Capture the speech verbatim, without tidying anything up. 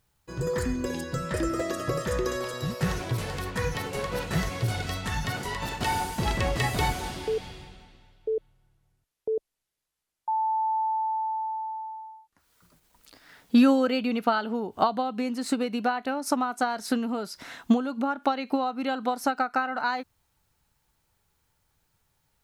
यो radio Nepal हो। अब Benz सुवेदीबाट समाचार सुन्नुहोस्। मुलुकभर परेको अविरल वर्षाका कारण आय